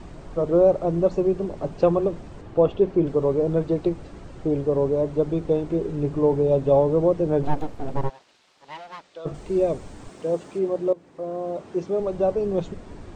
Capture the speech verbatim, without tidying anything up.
कर रहे हो यार, अंदर से भी तुम अच्छा मतलब पॉजिटिव फील करोगे, एनर्जेटिक फील करोगे यार, जब भी कहीं पे निकलोगे या जाओगे बहुत एनर्जेटिक फील करोगे। टर्फ की यार, टर्फ की मतलब अ, इसमें मत ज़्यादा इन्वेस्टमेंट